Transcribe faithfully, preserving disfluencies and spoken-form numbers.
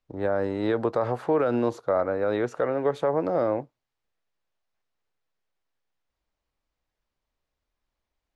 E aí eu botava furando nos caras. E aí os caras não gostavam, não.